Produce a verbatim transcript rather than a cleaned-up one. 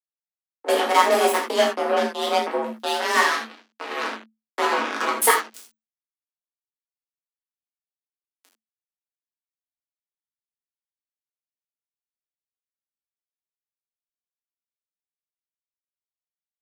de los grandes desafíos que uno tiene como tema a avanzar.